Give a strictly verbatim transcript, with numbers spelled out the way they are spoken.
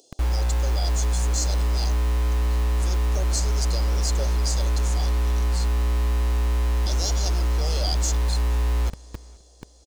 Multiple options for setting that. For the purpose of this demo, let's go ahead and set it to five minutes. And then have employee options.